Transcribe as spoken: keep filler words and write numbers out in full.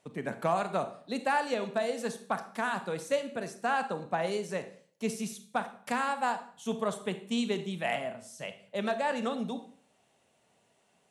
Tutti d'accordo? L'Italia è un paese spaccato, è sempre stato un paese che si spaccava su prospettive diverse e magari non du-